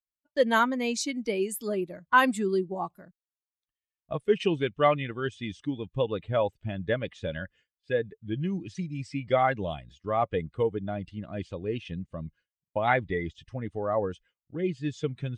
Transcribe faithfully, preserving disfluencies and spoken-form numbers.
The nomination days later. I'm Julie Walker. Officials at Brown University's School of Public Health Pandemic Center said the new C D C guidelines dropping COVID nineteen isolation from five days to twenty-four hours raises some concerns